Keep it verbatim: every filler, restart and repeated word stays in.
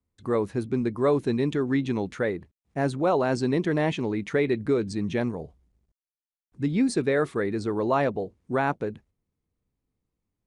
growth has been the growth in inter-regional trade, as well as in internationally traded goods in general. The use of air freight is a reliable, rapid,